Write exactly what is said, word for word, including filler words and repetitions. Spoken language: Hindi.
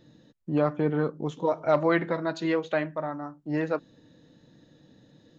या फिर उसको अवॉइड करना चाहिए उस टाइम पर आना, ये सब।